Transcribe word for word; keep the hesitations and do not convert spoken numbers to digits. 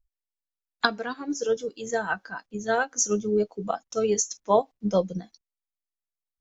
Abraham zrodził Izaaka, Izaak zrodził Jakuba, to jest po dobne.